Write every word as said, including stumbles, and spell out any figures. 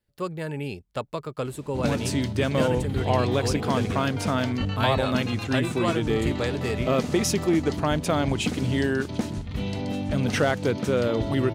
Want to demo our Lexicon Primetime Model ninety-three for you today. Uh, basically, the Primetime, which you can hear on the track that uh, we re